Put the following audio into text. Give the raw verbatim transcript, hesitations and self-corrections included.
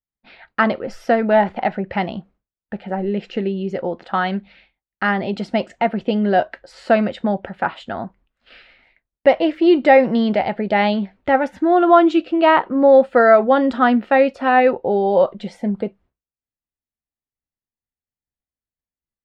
And it was so worth every penny because I literally use it all the time. And it just makes everything look so much more professional. But if you don't need it every day, there are smaller ones you can get, more for a one-time photo or just some good